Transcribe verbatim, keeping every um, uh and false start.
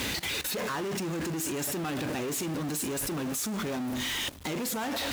Für alle, die heute das erste Mal dabei sind und das erste Mal zuhören. Eibiswald,